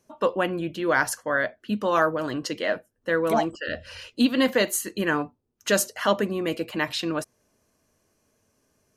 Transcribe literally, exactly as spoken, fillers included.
But when you do ask for it, people are willing to give. They're willing yeah. to, even if it's, you know, just helping you make a connection with